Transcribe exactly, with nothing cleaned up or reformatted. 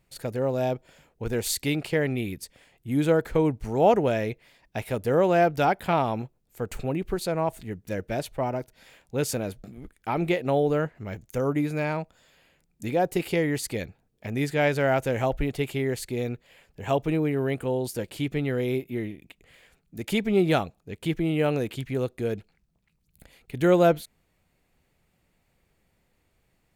Caldera Lab with their skincare needs. Use our code BROADWAY at caldera lab dot com for twenty percent off your, their best product. Listen, as I'm getting older, in my thirties now, you got to take care of your skin. And these guys are out there helping you take care of your skin. They're helping you with your wrinkles. They're keeping your your they're keeping you young. They're keeping you young. They keep you look good. Caldera Labs.